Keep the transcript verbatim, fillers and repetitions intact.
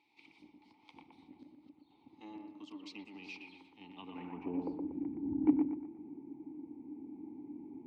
And also receive information in other languages.